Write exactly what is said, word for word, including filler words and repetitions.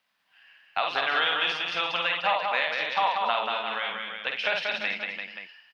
I was in the room listening to them when they talked. They actually talked when I was in the room. They trusted me.